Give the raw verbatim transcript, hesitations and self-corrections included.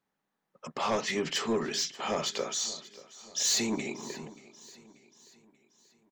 A party of tourists passed us, singing and